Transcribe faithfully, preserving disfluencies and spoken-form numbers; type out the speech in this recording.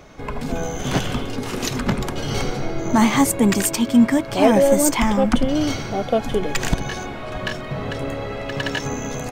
My husband is taking good care of this town. I'll talk to you later.